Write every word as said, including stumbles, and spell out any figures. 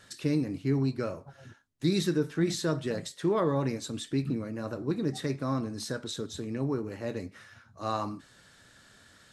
King, and here we go. These are the three subjects to our audience I'm speaking right now that we're going to take on in this episode, so you know where we're heading. Um,